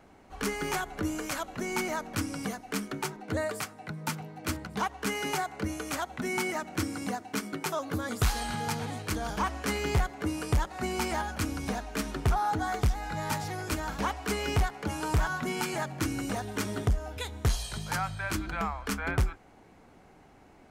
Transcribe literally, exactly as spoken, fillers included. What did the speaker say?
Happy, happy, happy, happy, bless. Happy, happy, happy, happy, happy, oh my señorita. Happy, happy, happy, happy, happy, oh my sugar, sugar. Happy, happy, happy, happy, happy. Okay. Yeah, settle down, settle.